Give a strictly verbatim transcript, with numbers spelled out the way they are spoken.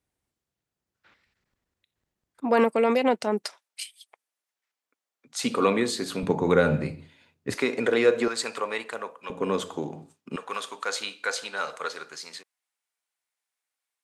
Bueno, Colombia no tanto. Sí, Colombia es, es un poco grande. Es que en realidad yo de Centroamérica no, no conozco, no conozco casi, casi nada, para serte sincero.